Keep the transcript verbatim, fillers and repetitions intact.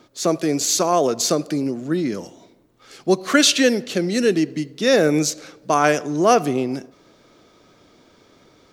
something solid, something real. Well, Christian community begins by loving